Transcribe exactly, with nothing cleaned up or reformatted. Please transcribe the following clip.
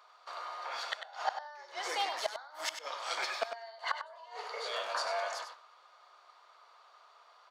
Uh, you seem young, but how old are you?